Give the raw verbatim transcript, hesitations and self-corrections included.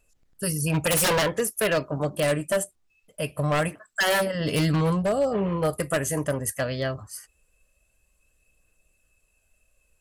pues, impresionantes, pero como que ahorita, eh, como ahorita está el, el mundo, no te parecen tan descabellados.